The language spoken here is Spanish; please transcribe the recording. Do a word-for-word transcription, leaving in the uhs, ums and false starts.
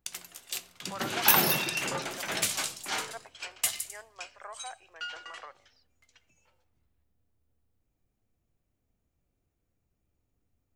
Por otra parte, las cámaras con otra pigmentación más roja y manchas marrones.